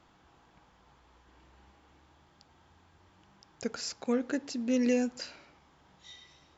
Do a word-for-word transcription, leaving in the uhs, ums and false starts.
так сколько тебе лет